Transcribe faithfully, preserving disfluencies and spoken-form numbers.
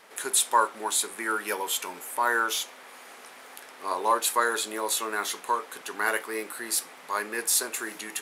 could spark more severe Yellowstone fires. Uh, large fires in Yellowstone National Park could dramatically increase by mid-century due to